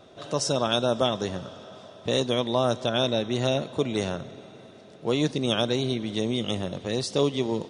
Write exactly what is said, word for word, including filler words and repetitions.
يقتصر على بعضها فيدعو الله تعالى بها كلها ويثني عليه بجميعها، فيستوجب